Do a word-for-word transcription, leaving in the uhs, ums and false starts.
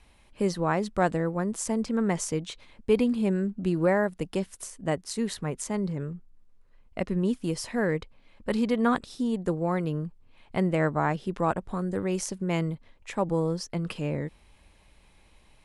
His wise brother once sent him a message bidding him beware of the gifts that Zeus might send him. Epimetheus heard, but he did not heed the warning, and thereby he brought upon the race of men troubles and cares.